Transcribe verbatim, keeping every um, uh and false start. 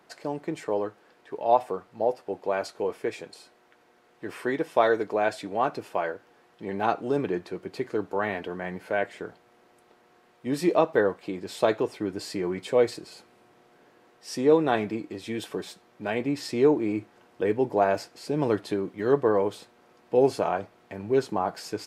kiln controller to offer multiple glass coefficients. You're free to fire the glass you want to fire, and you're not limited to a particular brand or manufacturer. Use the up arrow key to cycle through the C O E choices. C O ninety is used for ninety C O E labeled glass similar to Uroboros, Bullseye, and Wismach systems.